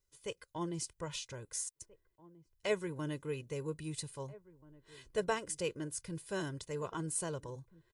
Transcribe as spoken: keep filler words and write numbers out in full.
thick, honest brushstrokes. Everyone agreed they were beautiful. The bank statements confirmed they were unsellable,